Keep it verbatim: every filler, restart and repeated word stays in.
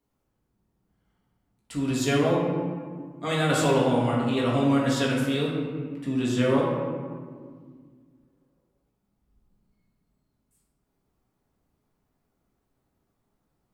Two to zero. I mean, not a solo home run. He had a home run to center field. Two to zero.